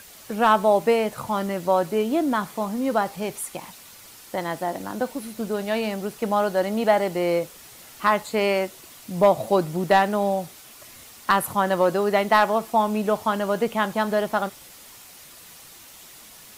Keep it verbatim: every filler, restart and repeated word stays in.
روابط، خانواده، یه مفاهیمی رو باید حفظ کرد به نظر من، به خصوص تو دنیای امروز که ما رو داره میبره به هرچه با خود بودن و از خانواده بودن، در واقع فامیل و خانواده کم کم داره فقط